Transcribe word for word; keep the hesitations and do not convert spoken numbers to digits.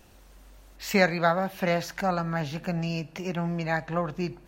Si arribava fresca la màgica nit, era un miracle ordit